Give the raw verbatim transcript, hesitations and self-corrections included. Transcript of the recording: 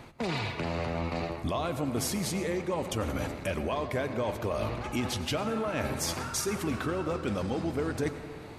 Live from the C C A Golf Tournament at Wildcat Golf Club, it's John and Lance, safely curled up in the Mobile Verite